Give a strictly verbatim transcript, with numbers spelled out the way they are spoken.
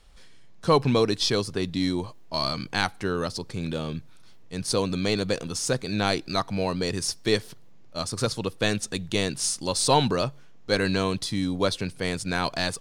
co-promoted shows that they do um, after Wrestle Kingdom. And so in the main event on the second night, Nakamura made his fifth uh, successful defense against La Sombra, better known to Western fans now as